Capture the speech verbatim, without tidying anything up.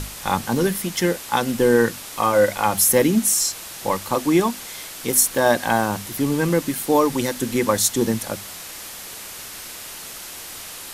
Um, another feature under our uh, settings or cogwheel is that uh, if you remember before, we had to give our student a